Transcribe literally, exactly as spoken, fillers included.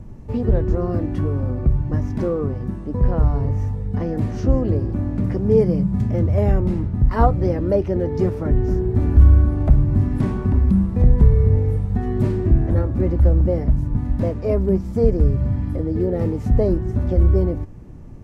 People are drawn to my story because I am truly committed and am out there making a difference. And I'm pretty convinced that every city in the United States can benefit